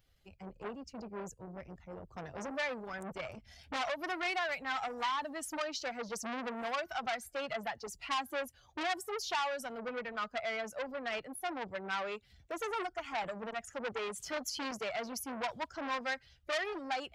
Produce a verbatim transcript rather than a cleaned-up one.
and eighty-two degrees over in Kailo Kona. It was a very warm day. Now, over the radar right now, a lot of this moisture has just moved north of our state as that just passes. We have some showers on the Windward and Mauka areas overnight and some over in Maui. This is a look ahead over the next couple of days till Tuesday as you see what will come over. Very light